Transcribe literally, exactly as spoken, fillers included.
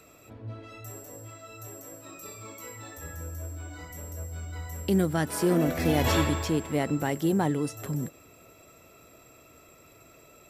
Innovation und Kreativität werden bei GEMA los.